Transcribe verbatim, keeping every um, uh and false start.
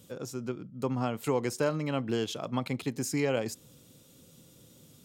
alltså, de, de här frågeställningarna blir så att man kan kritisera